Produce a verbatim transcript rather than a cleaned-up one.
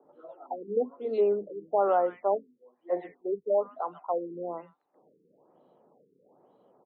I mostly name influencers, educators, and pioneers.